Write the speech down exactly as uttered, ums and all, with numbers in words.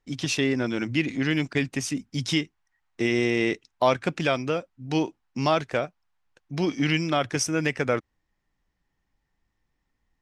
iki şeye inanıyorum. Bir, ürünün kalitesi. İki, e, arka planda bu marka bu ürünün arkasında ne kadar